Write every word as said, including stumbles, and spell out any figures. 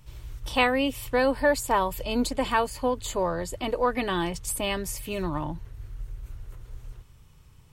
Carrie threw herself into the household chores and organized Sam's funeral.